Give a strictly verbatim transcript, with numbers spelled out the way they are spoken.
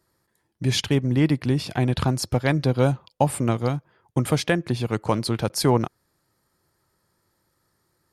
Wir streben lediglich eine transparentere, offenere und verständlichere Konsultation an.